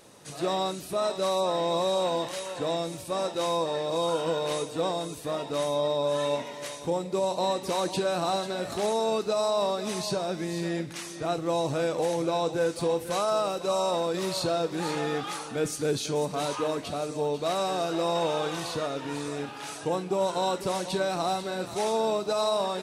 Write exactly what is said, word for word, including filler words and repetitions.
جان فدا جان فدا جان فدا کن دعا تا که همه خدایی شویم، در راه اولاد تو فدایی شویم، مثل شهدا کرب و بلایی شویم. کن دعا تا که همه خدایی